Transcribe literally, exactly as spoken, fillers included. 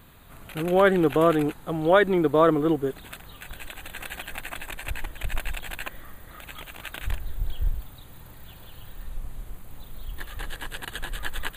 I'm widening the bottom. I'm widening the bottom a little bit.